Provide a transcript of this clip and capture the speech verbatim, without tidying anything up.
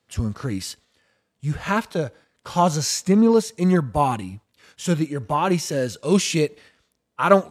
to increase. You have to cause a stimulus in your body so that your body says, oh shit, I don't